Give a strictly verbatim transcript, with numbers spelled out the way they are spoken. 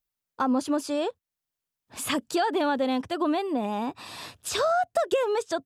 あ、もしもし、さっきは電話出なくてごめんね。ちょっとゲームしちゃっ